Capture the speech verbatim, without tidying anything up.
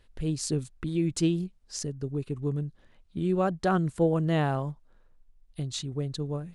"Piece of beauty," said the wicked woman, "you are done for now," and she went away.